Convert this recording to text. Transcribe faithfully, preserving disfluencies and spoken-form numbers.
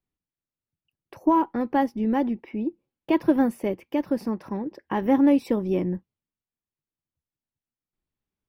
trois impasse du Mas du Puy, quatre-vingt-sept, quatre cent trente à Verneuil-sur-Vienne